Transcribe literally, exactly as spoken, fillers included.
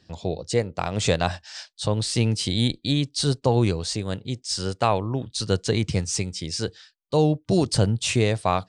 火箭当选啊，从星期一一直都有新闻，一直到录制的这一天星期四都不曾缺乏